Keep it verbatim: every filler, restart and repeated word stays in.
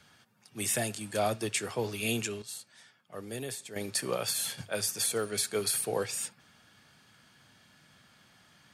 We thank you, God, that your holy angels are ministering to us as the service goes forth.